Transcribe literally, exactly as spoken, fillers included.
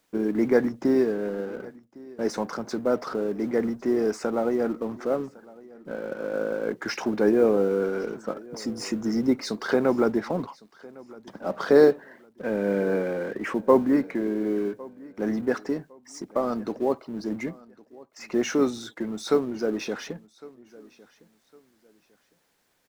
Euh, l'égalité, euh, là, ils sont en train de se battre, euh, l'égalité salariale homme-femme, euh, que je trouve d'ailleurs, euh, enfin, c'est, c'est des idées qui sont très nobles à défendre. Après, euh, il faut pas oublier que la liberté, c'est pas un droit qui nous est dû, c'est quelque chose que nous sommes allés chercher.